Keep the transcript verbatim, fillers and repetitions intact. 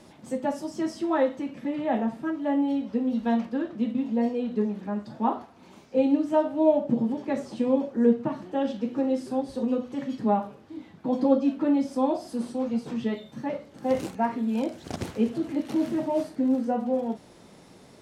Cette association a été créée à la fin de l'année deux mille vingt-deux, début de l'année deux mille vingt-trois, et nous avons pour vocation le partage des connaissances sur notre territoire. Quand on dit connaissances, ce sont des sujets très très variés, et toutes les conférences que nous avons